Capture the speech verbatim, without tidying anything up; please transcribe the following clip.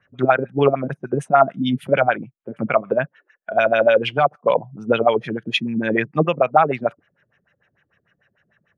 dla Red Bulla, Mercedesa i Ferrari tak naprawdę. Rzadko zdarzało się, że ktoś inny jest, no dobra, dalej rzadko